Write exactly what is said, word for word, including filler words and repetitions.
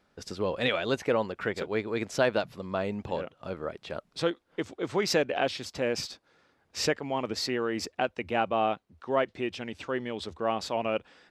as well. Anyway, let's get on the cricket. So, we, we can save that for the main pod yeah. over eight chat. So if, if we said Ashes Test, second one of the series at the Gabba, great pitch, only three mils of grass on it,